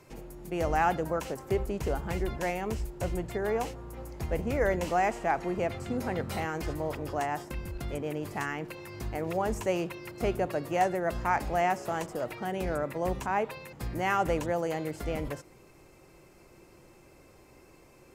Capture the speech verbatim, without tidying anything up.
be allowed to work with fifty to one hundred grams of material. But here in the glass shop, we have two hundred pounds of molten glass at any time. And once they take up a gather of hot glass onto a punny or a blowpipe, now they really understand the